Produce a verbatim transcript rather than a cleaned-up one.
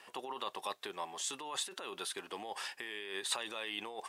ところだとかっていうのはもう出動はしてたようですけれども、えー、災害の